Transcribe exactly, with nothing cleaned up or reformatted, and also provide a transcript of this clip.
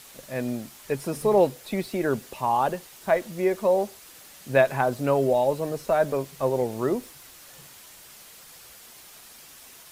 And it's this little two-seater pod type vehicle that has no walls on the side, but a little roof.